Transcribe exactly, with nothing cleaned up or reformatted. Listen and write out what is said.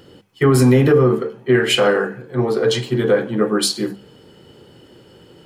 He was a native of Ayrshire and was educated at University of